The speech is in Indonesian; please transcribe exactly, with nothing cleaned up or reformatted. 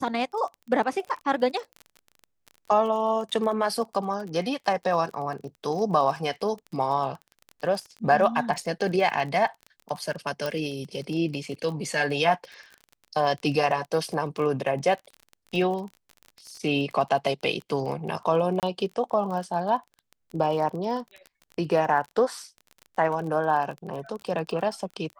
sananya tuh berapa sih Kak harganya? Kalau cuma masuk ke mall, jadi Taipei One Oh One itu bawahnya tuh mall, terus baru Ah, atasnya tuh dia ada observatory. Jadi di situ bisa lihat eh, tiga ratus enam puluh derajat view si kota Taipei itu. Nah, kalau naik itu kalau nggak salah bayarnya tiga ratus Taiwan dollar. Nah, itu kira-kira sekitar